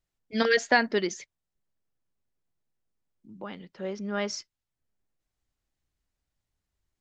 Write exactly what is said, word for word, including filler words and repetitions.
No es tan turístico. Bueno, entonces no es,